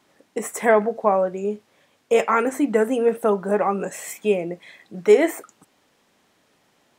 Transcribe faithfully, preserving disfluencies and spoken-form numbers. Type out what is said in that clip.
It's terrible quality. It honestly doesn't even feel good on the skin. This